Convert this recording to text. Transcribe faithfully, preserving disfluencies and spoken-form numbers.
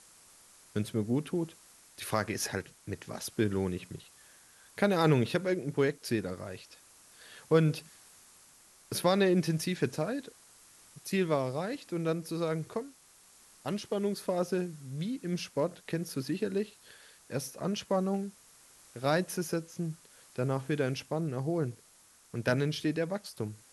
wenn es mir gut tut. Die Frage ist halt, mit was belohne ich mich? Keine Ahnung, ich habe irgendein Projektziel erreicht. Und es war eine intensive Zeit, Ziel war erreicht und dann zu sagen, komm, Anspannungsphase, wie im Sport, kennst du sicherlich. Erst Anspannung, Reize setzen, danach wieder entspannen, erholen. Und dann entsteht der Wachstum.